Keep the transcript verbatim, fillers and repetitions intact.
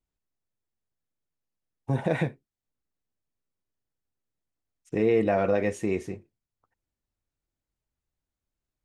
Sí, la verdad que sí, sí.